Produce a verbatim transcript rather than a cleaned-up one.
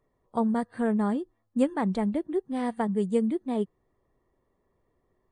Ông Macron nói, nhấn mạnh rằng đất nước Nga và người dân nước này